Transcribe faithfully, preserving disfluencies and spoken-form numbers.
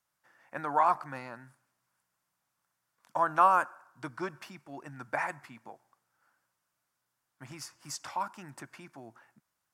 and the rock man are not the good people and the bad people. He's, he's talking to people